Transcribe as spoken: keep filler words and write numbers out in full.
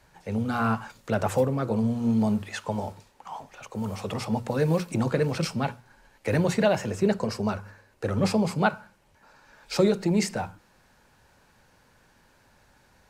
en una plataforma con un... Es como, no, es como nosotros somos Podemos y no queremos ser Sumar. Queremos ir a las elecciones con Sumar, pero no somos Sumar. ¿Soy optimista?